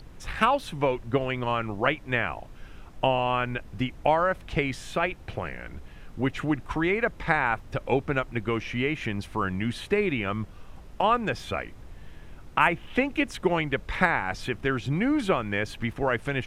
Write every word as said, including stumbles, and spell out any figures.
House vote going on right now on the R F K site plan, which would create a path to open up negotiations for a new stadium on the site. I think it's going to pass. If there's news on this before I finish